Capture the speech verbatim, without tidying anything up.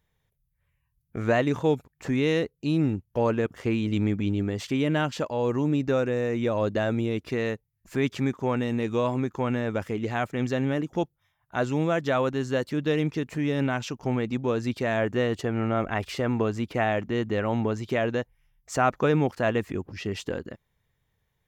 ولی خب توی این قالب خیلی میبینیمش که یه نقش آرومی داره، یه آدمیه که فکر میکنه، نگاه میکنه و خیلی حرف نمیزنه. ولی خب از اون ور جواد عزتی رو داریم که توی نقش کمدی بازی کرده، چه میدونم اکشن بازی کرده، درام بازی کرده، سبکای مختلفی رو پوشش داده.